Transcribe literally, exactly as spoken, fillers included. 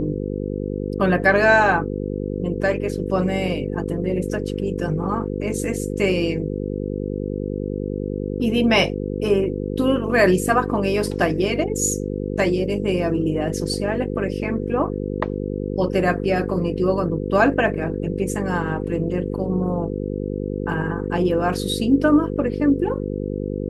con la carga mental que supone atender estos chiquitos, ¿no? Es este, y dime, eh, ¿tú realizabas con ellos talleres, talleres de habilidades sociales, por ejemplo, o terapia cognitivo-conductual para que empiezan a aprender cómo a, a llevar sus síntomas, por ejemplo?